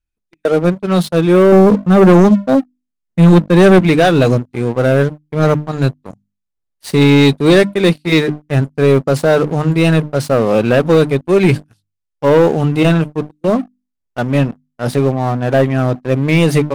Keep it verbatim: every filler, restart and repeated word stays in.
y de repente nos salió una pregunta y me gustaría replicarla contigo para ver qué me respondes tú. Si tuvieras que elegir entre pasar un día en el pasado, en la época que tú elijas, o un día en el futuro, también, así como en el año tres mil,